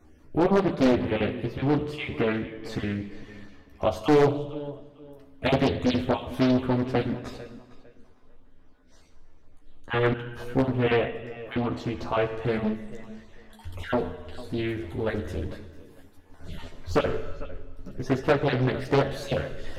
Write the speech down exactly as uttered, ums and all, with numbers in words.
what I would do here is we want to go to our store, edit default theme content, and from here we want to type in calculated. So this is calculating next steps.